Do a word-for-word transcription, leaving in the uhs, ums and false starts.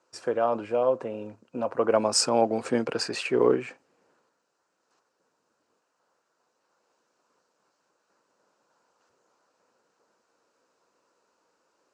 Esse feriado já, ou tem na programação algum filme pra assistir hoje?